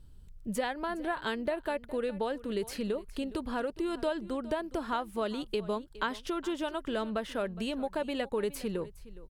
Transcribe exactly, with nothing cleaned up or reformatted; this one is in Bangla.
জার্মানরা আন্ডারকাট করে বল তুলেছিল, কিন্তু ভারতীয় দল দুর্দান্ত হাফ ভলি এবং আশ্চর্যজনক লম্বা শট দিয়ে মোকাবিলা করেছিল।